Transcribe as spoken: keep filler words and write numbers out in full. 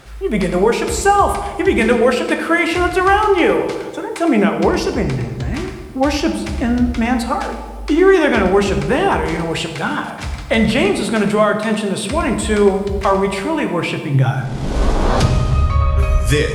You begin to worship self. You begin to worship the creation that's around you. So don't tell me you're not worshiping anything. Worship's in man's heart. You're either going to worship that or you're going to worship God. And James is going to draw our attention this morning to, are we truly worshiping God? This